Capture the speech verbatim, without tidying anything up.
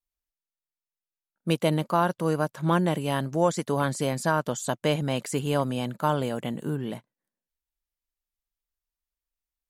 Miten ne kaartuivat mannerjään vuosituhansien saatossa pehmeiksi hiomien kallioiden ylle.